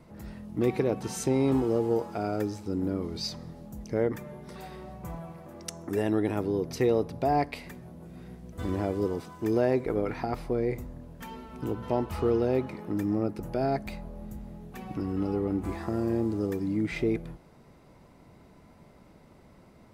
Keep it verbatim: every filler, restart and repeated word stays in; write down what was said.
Make it at the same level as the nose. Okay. Then we're gonna have a little tail at the back. We're gonna have a little leg about halfway, a little bump for a leg, and then one at the back, and then another one behind, a little U shape.